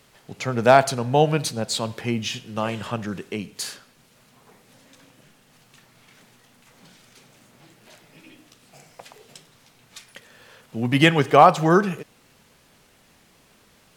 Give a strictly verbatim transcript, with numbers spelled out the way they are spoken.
We'll turn to that in a moment, and that's on page nine hundred eight. We'll begin with God's Word.